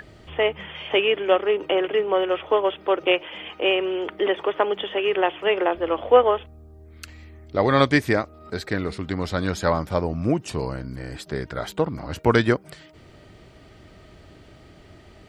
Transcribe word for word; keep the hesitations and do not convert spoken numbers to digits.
seguir los, el ritmo de los juegos porque eh, les cuesta mucho seguir las reglas de los juegos. La buena noticia es que en los últimos años se ha avanzado mucho en este trastorno. Es por ello